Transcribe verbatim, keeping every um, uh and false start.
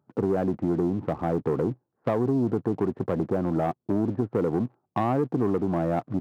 റിയാലിറ്റിയുടെയും സഹായത്തോടെ സൗരയൂഥത്തെക്കുറിച്ച് പഠിക്കാനുള്ള ഊർജ്ജസ്വലവും ആഴത്തിലുള്ളതുമായ